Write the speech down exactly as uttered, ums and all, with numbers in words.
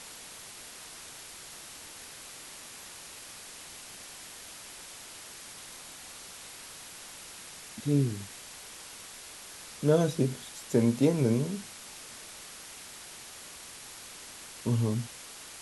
Sí. No, sí, pues, se entiende, ¿no? Ujú.